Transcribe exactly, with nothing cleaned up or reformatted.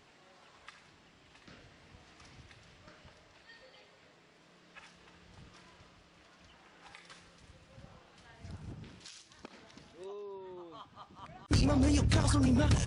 你妈没有告诉你吗？